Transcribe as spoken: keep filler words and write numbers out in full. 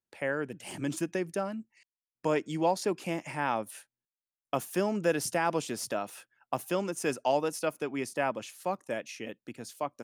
repair the damage that they've done, but you also can't have a film that establishes stuff, a film that says all that stuff that we established, fuck that shit, because fuck the